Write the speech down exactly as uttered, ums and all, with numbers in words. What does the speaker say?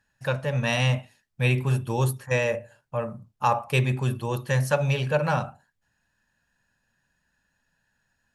करते हैं, मैं, मेरी कुछ दोस्त है और आपके भी कुछ दोस्त हैं, सब मिलकर ना।